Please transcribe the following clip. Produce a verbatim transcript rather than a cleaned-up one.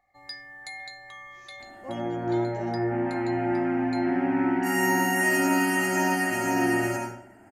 Ой, не надо.